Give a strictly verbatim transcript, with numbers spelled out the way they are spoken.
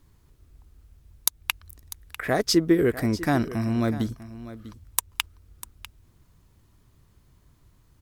Krakye bi rekenkan nhoma bi.